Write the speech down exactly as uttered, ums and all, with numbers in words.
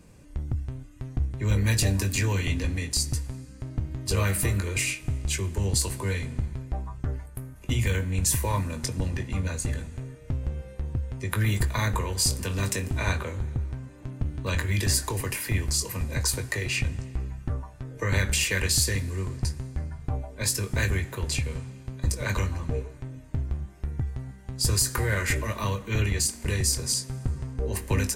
You imagine the joy in the midst, dry fingers through balls of grain. Eager means farmland among the Imaziren. The Greek agros and the Latin ager, like rediscovered fields of an ex-vacation, perhaps share the same root, as do agriculture and agronomy. So squares are our earliest places of political